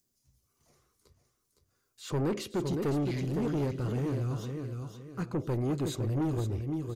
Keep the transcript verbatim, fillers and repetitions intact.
Son ex-petite amie Julie réapparaît alors, accompagnée de son ami René.